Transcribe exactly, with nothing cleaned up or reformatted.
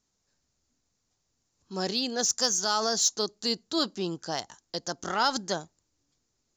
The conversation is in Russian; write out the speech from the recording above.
марина сказала что ты тупенькая это правда